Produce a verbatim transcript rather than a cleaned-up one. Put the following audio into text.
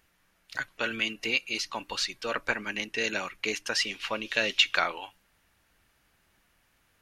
Actualmente es compositor permanente de la Orquesta Sinfónica de Chicago.